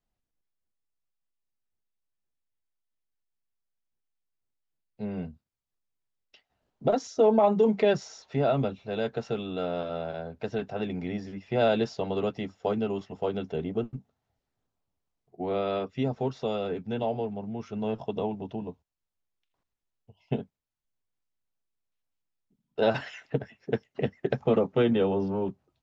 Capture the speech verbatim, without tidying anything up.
امم بس هم عندهم كاس فيها امل، لا كاس ال- كاس الاتحاد الانجليزي فيها لسه، هم دلوقتي في فاينل، وصلوا فاينل تقريبا، وفيها فرصة ابننا عمر مرموش انه ياخد اول بطولة. رافينيا مظبوط.